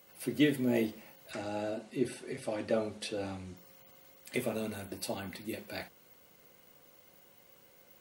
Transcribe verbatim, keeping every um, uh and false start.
Forgive me uh, if if I don't um, if I don't have the time to get back.